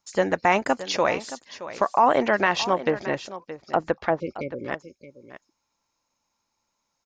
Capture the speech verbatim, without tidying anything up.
in the bank of choice for all international business of the present government.